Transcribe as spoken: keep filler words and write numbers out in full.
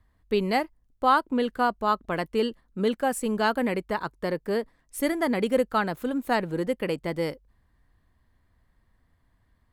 பின்னர் பாக் மில்கா பாக் படத்தில் மில்கா சிங்காக நடித்த அக்தருக்கு சிறந்த நடிகருக்கான ஃபிலிம்பேர் விருது கிடைத்தது.